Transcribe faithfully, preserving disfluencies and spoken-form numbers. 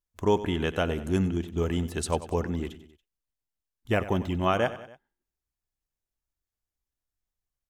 propriile tale gânduri, dorințe sau porniri. Iar continuarea?